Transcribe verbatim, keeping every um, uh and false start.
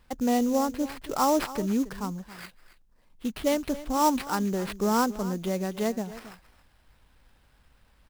Batman wanted to oust the newcomers. He claimed the farms under his grant from the Jagga Jaggas.